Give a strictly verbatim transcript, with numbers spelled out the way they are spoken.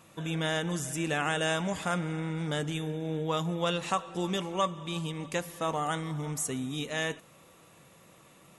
بما نزل على محمد وهو الحق من ربهم كفر عنهم سيئات